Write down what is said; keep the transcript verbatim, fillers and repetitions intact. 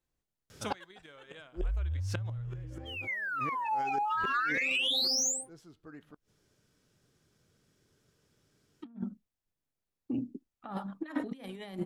That's the way we do it, yeah. I thought it'd be similar at least. This is pretty free. Uh, 那古典乐